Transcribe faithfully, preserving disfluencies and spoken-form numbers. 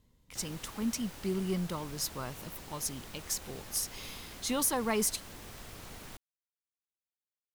twenty billion dollars worth of Aussie exports. She also raised